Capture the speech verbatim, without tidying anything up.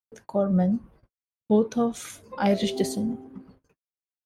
Corman, both of Irish descent.